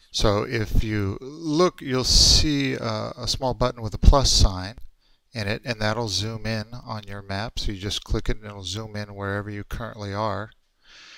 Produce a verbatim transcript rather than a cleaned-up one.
So if you look, you'll see a, a small button with a plus sign in it, and that'll zoom in on your map. So you just click it and it'll zoom in wherever you currently are.